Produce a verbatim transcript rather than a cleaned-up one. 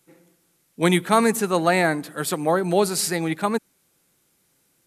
when you come into the land, or so Moses is saying, when you come into